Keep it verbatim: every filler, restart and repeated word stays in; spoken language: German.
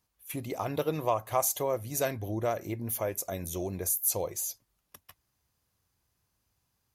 Für die anderen war Kastor wie sein Bruder ebenfalls ein Sohn des Zeus.